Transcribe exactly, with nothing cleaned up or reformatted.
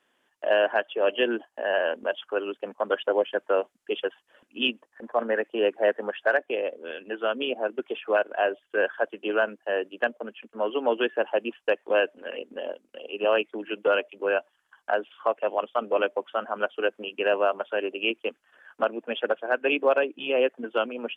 هرچی عاجل مشق روز که امکان داشته باشد تا پیش از عید امکان میره که یک هیئت مشترک نظامی هر دو کشور از خط دیران دیدن کنه، چون موضوع موضوع سرحدی است و ایده‌هایی که وجود داره که گویا از خاک افغانستان بالای پاکستان حمله صورت میگیره و مسائل دیگه که مربوط میشه به سرحد. در این باره این هیئت نظامی